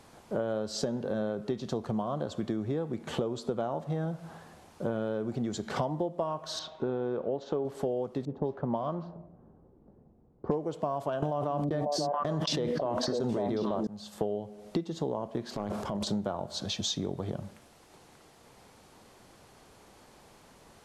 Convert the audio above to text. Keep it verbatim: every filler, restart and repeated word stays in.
uh, send a digital command as we do here. We close the valve here. Uh, we can use a combo box uh, also for digital commands. Progress bar for analog objects, and check boxes and radio buttons for digital objects like pumps and valves, as you see over here.